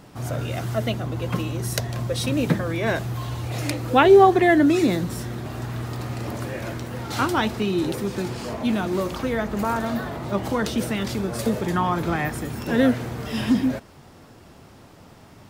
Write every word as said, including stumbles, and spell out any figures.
So yeah, I think I'm gonna get these. But she need to hurry up. Why are you over there in the men's? I like these with the, you know, a little clear at the bottom. Of course, she's saying she looks stupid in all the glasses. I do.